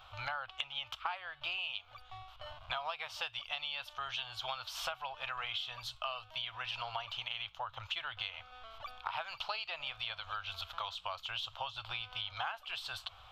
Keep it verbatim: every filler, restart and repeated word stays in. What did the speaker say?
merit in the entire game. Now, like I said, the N E S version is one of several iterations of the original nineteen eighty-four computer game. I haven't played any of the other versions of Ghostbusters. Supposedly, the Master System